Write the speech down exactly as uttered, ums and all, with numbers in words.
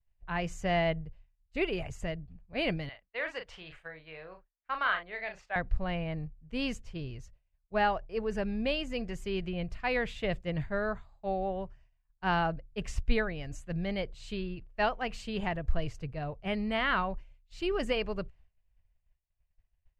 I said, Judy, I said, wait a minute, there's a tea for you. Come on, you're going to start playing these teas. Well, it was amazing to see the entire shift in her whole uh, experience the minute she felt like she had a place to go. And now she was able to